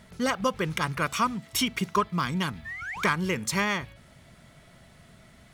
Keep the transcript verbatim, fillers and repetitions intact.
และบ่เป็นการกระทำที่ผิดกฎหมายนั่นการเล่นแชร์